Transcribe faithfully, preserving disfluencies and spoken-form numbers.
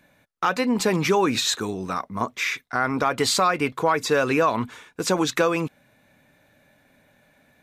I didn't enjoy school that much, and I decided quite early on that I was going